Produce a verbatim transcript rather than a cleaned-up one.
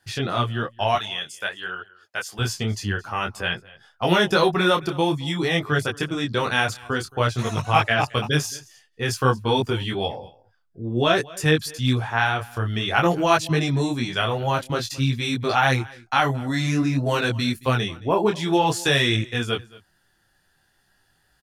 of your audience that you're that's listening to your content. I wanted to open it up to both you and Chris. I typically don't ask Chris questions on the podcast, but this is for both of you all. What tips do you have for me? I don't watch many movies. I don't watch much T V, but I I really want to be funny. What would you all say is a